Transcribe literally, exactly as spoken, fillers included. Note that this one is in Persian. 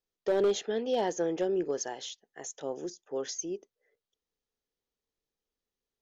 دانشمندی از آنجا میگذشت. از طاووس پرسید: